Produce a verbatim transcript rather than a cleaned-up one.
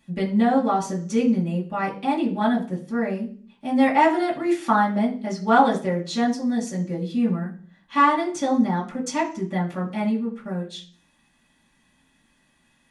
but no loss of dignity by any one of the three, and their evident refinement, as well as their gentleness and good humor, had until now protected them from any reproach.